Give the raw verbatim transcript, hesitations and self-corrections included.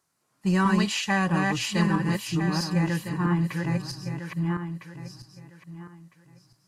The only shadow was shadow that you get behind nine.